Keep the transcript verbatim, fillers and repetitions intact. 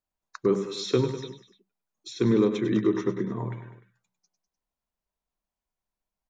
with synth, similar to ego tripping out.